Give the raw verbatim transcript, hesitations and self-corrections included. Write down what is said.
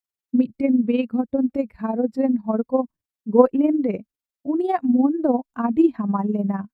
ᱢᱤᱫᱴᱮᱱ ᱵᱮᱼᱜᱷᱚᱴᱚᱱ ᱛᱮ ᱜᱷᱟᱨᱚᱸᱡᱽ ᱨᱮᱱ ᱦᱚᱲ ᱠᱚ ᱜᱚᱡ ᱞᱮᱱᱨᱮ ᱩᱱᱤᱭᱟᱜ ᱢᱚᱱ ᱫᱚ ᱟᱹᱰᱤ ᱦᱟᱢᱟᱞ ᱞᱮᱱᱟ ᱾